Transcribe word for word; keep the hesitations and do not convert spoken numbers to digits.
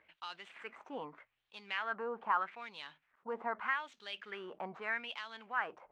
August sixteenth, in Malibu, California, with her pals Blake Lee and Jeremy Allen White.